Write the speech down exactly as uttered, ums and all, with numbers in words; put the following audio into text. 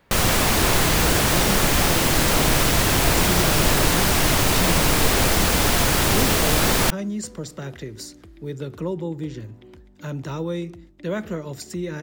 Chinese Perspectives with a Global Vision. I'm Dawei, Director of C I